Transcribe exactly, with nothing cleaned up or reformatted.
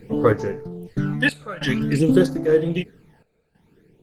project. This project is investigating the